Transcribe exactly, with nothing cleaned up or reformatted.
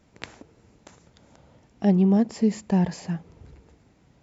анимации старса